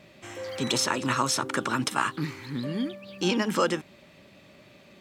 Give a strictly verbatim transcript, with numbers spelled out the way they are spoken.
dem das eigene Haus abgebrannt war. Mhm. Ihnen wurde